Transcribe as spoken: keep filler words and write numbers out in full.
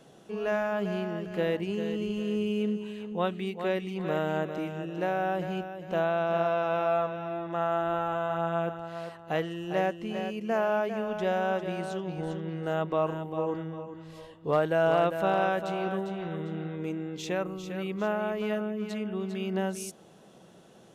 الله الكريم وبكلمات الله التامات التي لا يجاوزهن بر ولا فاجر من شر ما ينزل من السماء